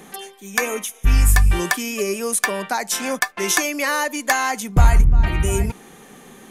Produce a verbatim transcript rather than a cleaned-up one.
que eu te fiz. Bloqueei os contatinhos, deixei minha vida de baile.